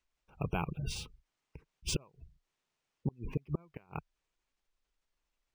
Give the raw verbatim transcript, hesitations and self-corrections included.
about us. So, when you think about God,